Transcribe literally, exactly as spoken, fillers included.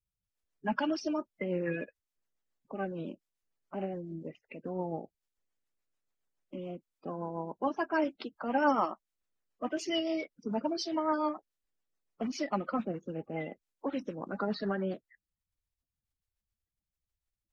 中之島っていうところにあるんですけど、えーっと、大阪駅から、私、そう中之島、私、あの、関西に住んでて、オフィスも中之島に